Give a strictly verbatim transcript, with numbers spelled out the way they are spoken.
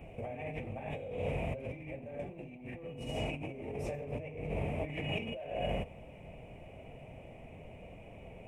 financial matter, but we can definitely, we shouldn't see it as a thing. We should keep that